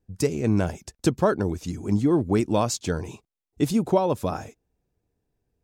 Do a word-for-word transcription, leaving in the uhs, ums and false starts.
day and night, to partner with you in your weight loss journey. If you qualify,